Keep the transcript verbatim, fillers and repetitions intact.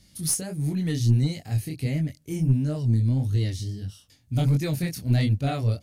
Tout ça, vous l'imaginez, a fait quand même énormément réagir. D'un côté, en fait, on a une part